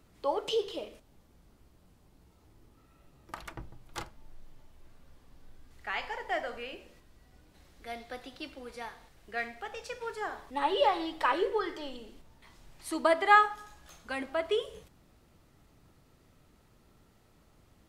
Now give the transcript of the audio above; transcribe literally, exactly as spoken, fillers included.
तो ठीक है। काय करताय दोघे? गणपती की पूजा। गणपतीची पूजा? नाही आई, काही बोलते ही। सुभद्रा, गणपती?